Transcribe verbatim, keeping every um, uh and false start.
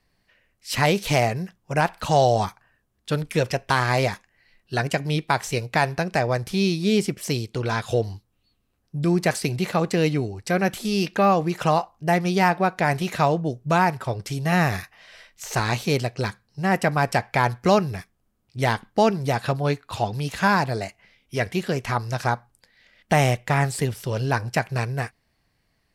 ใช้แขนรัดคอจนเกือบจะตายอ่ะหลังจากมีปากเสียงกันตั้งแต่วันที่ยี่สิบสี่ตุลาคมดูจากสิ่งที่เขาเจออยู่เจ้าหน้าที่ก็วิเคราะห์ได้ไม่ยากว่าการที่เขาบุกบ้านของทีน่าสาเหตุหลักๆน่าจะมาจากการปล้นน่ะอยากปล้นอยากขโมยของมีค่านั่นแหละอย่างที่เคยทำนะครับแต่การสืบสวนหลังจากนั้นน่ะ